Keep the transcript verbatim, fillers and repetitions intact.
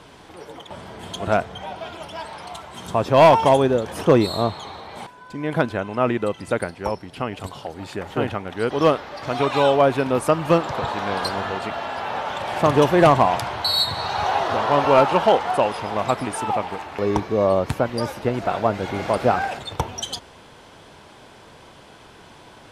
国泰，好球，高位的侧影啊！今天看起来农大利的比赛感觉要比上一场好一些。上一场感觉波顿传球之后外线的三分，可惜没有能够投进。上球非常好，转换过来之后造成了哈克里斯的犯规，为一个三年四千一百万的这个报价。